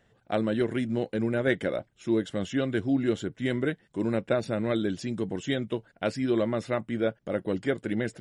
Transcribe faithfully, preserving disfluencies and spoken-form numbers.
al mayor ritmo en una década. Su expansión de julio a septiembre, con una tasa anual del cinco por ciento, ha sido la más rápida para cualquier trimestre